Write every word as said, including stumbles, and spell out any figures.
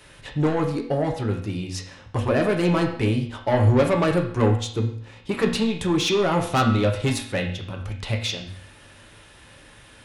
nor the author of these, but whatever they might be, or whoever might have broached them, he continued to assure our family of his friendship and protection.